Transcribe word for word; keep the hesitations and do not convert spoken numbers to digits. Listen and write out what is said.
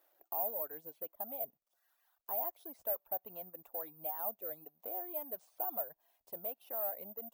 all orders as they come in. I actually start prepping inventory now during the very end of summer to make sure our inventory